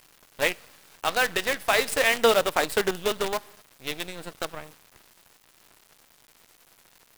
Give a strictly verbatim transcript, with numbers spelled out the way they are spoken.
Right. अगर digit five से and हो रहा तो फाइव से डिविजिबल तो हुआ, ये भी नहीं हो सकता प्राइम।